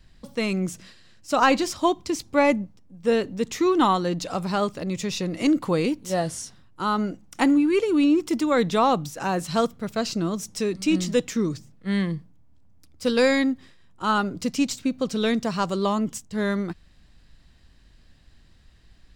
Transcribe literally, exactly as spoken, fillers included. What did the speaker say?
things. So I just hope to spread the, the true knowledge of health and nutrition in Kuwait. Yes. Um, and we really, we need to do our jobs as health professionals to teach mm. the truth. Mm. To learn, um, to teach people to learn to have a long-term